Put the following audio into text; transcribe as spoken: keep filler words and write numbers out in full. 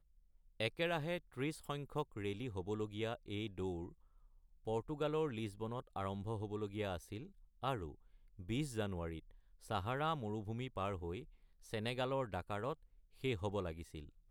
একেৰাহে ত্ৰিশ সংখ্যক ৰেলী হ'বলগীয়া এই দৌৰ পৰ্তুগালৰ লিছবনত আৰম্ভ হ'বলগীয়া আছিল আৰু বিশ জানুৱাৰীত ছাহাৰা মৰুভূমি পাৰ হৈ চেনেগালৰ ডাকাৰত শেষ হ'ব লাগিছিল।